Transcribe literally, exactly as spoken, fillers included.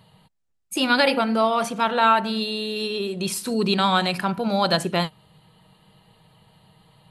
Sì, magari quando si parla di, di studi, no, nel campo moda si pensa